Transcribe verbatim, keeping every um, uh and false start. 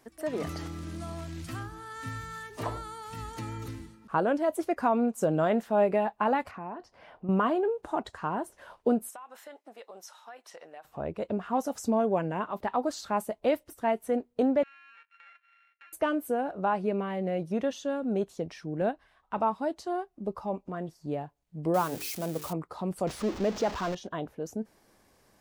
Wird serviert. Hallo und herzlich willkommen zur neuen Folge à la carte, meinem Podcast. Und zwar befinden wir uns heute in der Folge im House of Small Wonder auf der Auguststraße elf bis dreizehn in Berlin. Das Ganze war hier mal eine jüdische Mädchenschule, aber heute bekommt man hier Brunch. Man bekommt Comfort Food mit japanischen Einflüssen.